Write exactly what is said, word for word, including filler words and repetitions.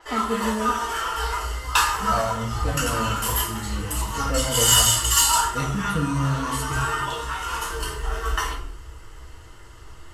entre guillemets. Bah, en tout cas, c'est totalement d'accord. Écoute, euh,